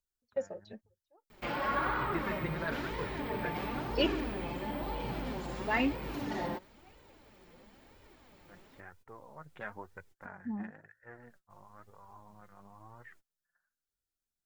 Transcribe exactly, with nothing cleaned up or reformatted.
सोचो एक वाइन। अच्छा तो और क्या हो सकता हाँ है? और और और